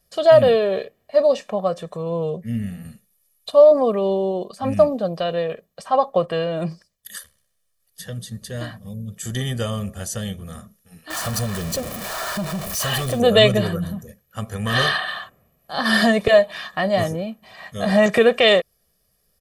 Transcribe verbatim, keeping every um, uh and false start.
음, 투자를 해보고 싶어가지고 음. 처음으로 음. 삼성전자를 사봤거든. 참 진짜 어, 주린이다운 발상이구나. 음, 삼성전자. 근- 삼성전자 근데 얼마 내가 주고 봤는데? 한 백만 원? 아, 그러니까 아니 아니 어, 그렇게